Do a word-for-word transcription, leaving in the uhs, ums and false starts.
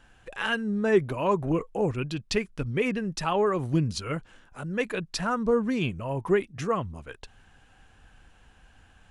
and Magog were ordered to take the Maiden Tower of Windsor and make a tambourine or great drum of it.